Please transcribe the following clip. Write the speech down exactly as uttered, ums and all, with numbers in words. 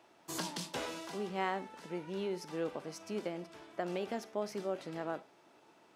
We have reduced group of students that make us possible to have a